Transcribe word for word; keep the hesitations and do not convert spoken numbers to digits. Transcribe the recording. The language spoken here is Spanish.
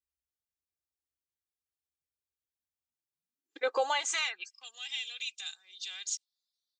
Pero ¿cómo es él? ¿Cómo es él ahorita? Y yo a ver si-